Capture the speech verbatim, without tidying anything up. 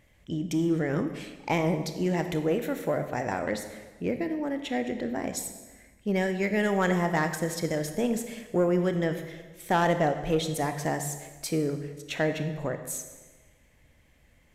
E D room and you have to wait for four or five hours, you're going to want to charge a device. You know, you're going to want to have access to those things where we wouldn't have thought about patients' access to charging ports.